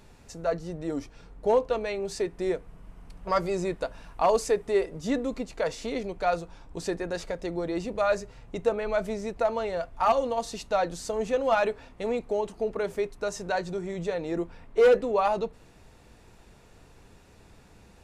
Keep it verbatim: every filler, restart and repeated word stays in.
Cidade de Deus, com também um C T, uma visita ao C T de Duque de Caxias, no caso o C T das categorias de base, e também uma visita amanhã ao nosso estádio São Januário, em um encontro com o prefeito da cidade do Rio de Janeiro, Eduardo